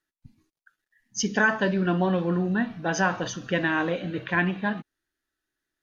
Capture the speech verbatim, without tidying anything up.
Si tratta di una monovolume basata su pianale e meccanica